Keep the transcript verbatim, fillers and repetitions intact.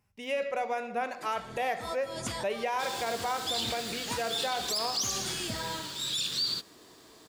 वित्तीय प्रबंधन आ टैक्स तैयार करबा संबंधी चर्चा सँ